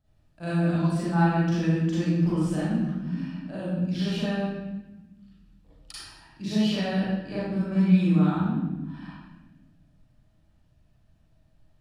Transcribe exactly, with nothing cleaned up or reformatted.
emocjonalnym czy, czy impulsem i że się, i że się jakby myliłam.